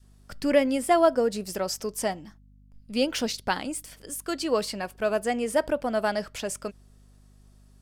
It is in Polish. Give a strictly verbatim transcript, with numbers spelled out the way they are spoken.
które nie załagodzi wzrostu cen. Większość państw zgodziło się na wprowadzenie zaproponowanych przez Komisję